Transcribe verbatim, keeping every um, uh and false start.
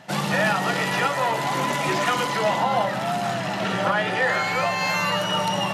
Yeah, look at Jumbo. He's coming to a halt right here.